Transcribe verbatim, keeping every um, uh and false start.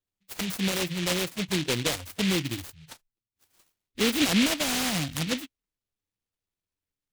삼십만 원 상당의 상품권과 선물 드리겠습니다. 요즘 엄마가 아버지